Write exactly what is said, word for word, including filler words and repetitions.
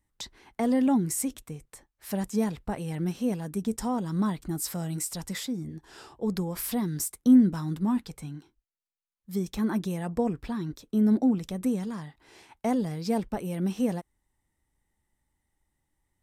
eller långsiktigt för att hjälpa er med hela digitala marknadsföringsstrategin och då främst inbound marketing. Vi kan agera bollplank inom olika delar eller hjälpa er med hela